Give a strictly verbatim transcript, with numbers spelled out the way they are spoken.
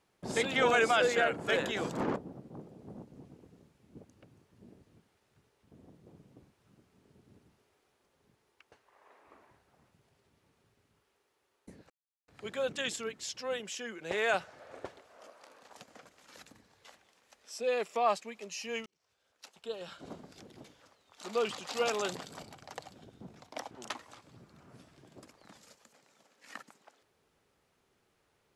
Thank you very much, sir. Thank you. We're going to do some extreme shooting here. See how fast we can shoot to get the most adrenaline.